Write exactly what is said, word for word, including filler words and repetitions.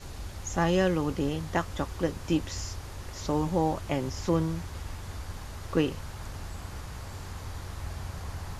Sayur Lodeh, Dark Chocolate Dipped Soto and Soon Kuih